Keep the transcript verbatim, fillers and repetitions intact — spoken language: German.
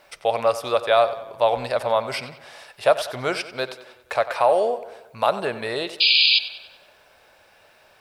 gesprochen hast, du sagst, ja, warum nicht einfach mal mischen? Ich habe es gemischt mit Kakao, Mandelmilch,